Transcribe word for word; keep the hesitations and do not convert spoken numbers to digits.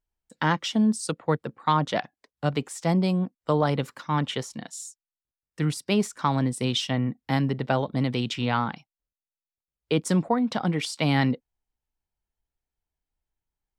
actions support the project of extending the light of consciousness through space colonization and the development of A G I. It's important to understand